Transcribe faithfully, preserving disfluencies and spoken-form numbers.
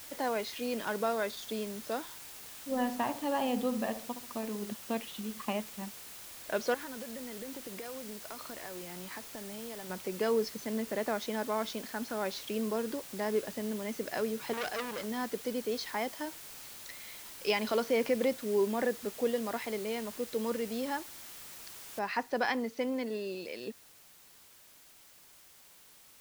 تلاتة وعشرين أربعة وعشرين صح؟ وساعتها بقى يا دوب بقى تفكر وتختار شريك حياتها. بصراحة أنا ضد إن البنت تتجوز متأخر قوي، يعني حاسة إن هي لما بتتجوز في سن تلاتة وعشرين أربعة وعشرين خمسة وعشرين برضو ده بيبقى سن مناسب قوي وحلو قوي، لأنها تبتدي تعيش حياتها. يعني خلاص هي كبرت ومرت بكل المراحل اللي هي المفروض تمر بيها، فحاسة بقى إن سن ال...